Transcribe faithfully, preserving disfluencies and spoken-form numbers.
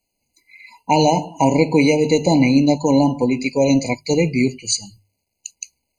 Hala, aurreko hilabeteetan egindako lan politikoaren traktore bihurtu zen.